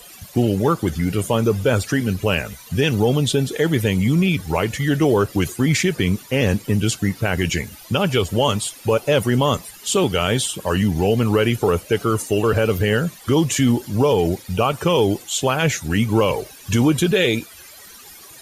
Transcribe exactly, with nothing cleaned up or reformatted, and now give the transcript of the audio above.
who will work with you to find the best treatment plan. Then Roman sends everything you need right to your door with free shipping and indiscreet packaging. Not just once, but every month. So guys, are you Roman ready for a thicker, fuller head of hair? Go to ro dot co slash regrow. Do it today.